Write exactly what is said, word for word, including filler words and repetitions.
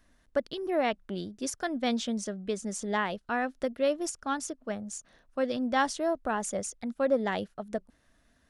But indirectly, these conventions of business life are of the gravest consequence for the industrial process and for the life of the